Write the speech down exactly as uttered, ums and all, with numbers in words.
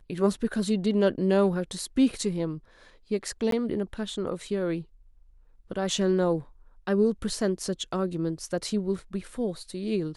"It was because you did not know how to speak to him," he exclaimed in a passion of fury. "But I shall know. I will present such arguments that he will be forced to yield."